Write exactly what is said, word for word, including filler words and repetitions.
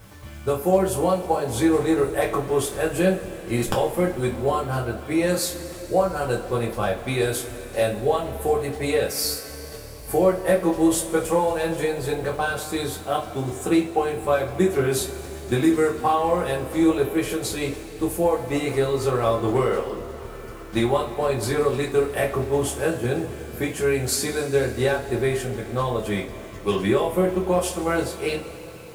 The Ford's one point oh liter EcoBoost engine is offered with one hundred P S, one hundred twenty-five P S, and one hundred forty P S. Ford EcoBoost petrol engines in capacities up to three point five liters deliver power and fuel efficiency to Ford vehicles around the world. The one point oh liter EcoBoost engine, featuring cylinder deactivation technology, will be offered to customers in